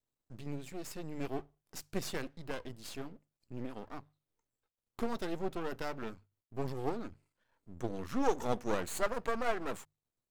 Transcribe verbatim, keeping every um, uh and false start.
Binous U S A numéro spécial I D A édition numéro un. Comment allez-vous autour de la table? Bonjour Ron. Bonjour Grand Poil, ça va pas mal ma foi.